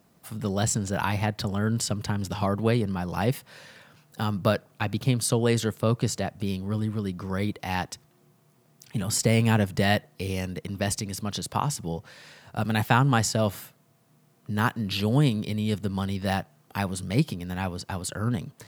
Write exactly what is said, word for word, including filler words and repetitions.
of the lessons that I had to learn sometimes the hard way in my life. Um, but I became so laser focused at being really, really great at, you know, staying out of debt and investing as much as possible. Um, and I found myself not enjoying any of the money that I was making and that I was I was earning.